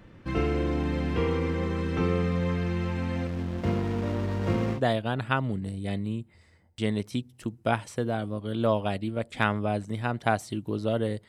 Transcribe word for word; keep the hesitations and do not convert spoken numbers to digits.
دقیقاً همونه، یعنی ژنتیک تو بحث در واقع لاغری و کم وزنی هم تاثیر گذاره.